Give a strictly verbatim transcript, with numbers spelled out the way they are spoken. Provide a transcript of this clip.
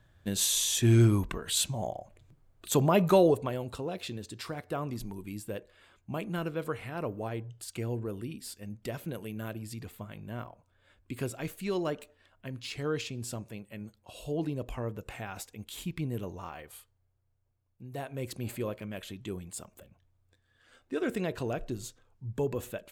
is super small. So my goal with my own collection is to track down these movies that might not have ever had a wide-scale release and definitely not easy to find now, because I feel like I'm cherishing something and holding a part of the past and keeping it alive. And that makes me feel like I'm actually doing something. The other thing I collect is Boba Fett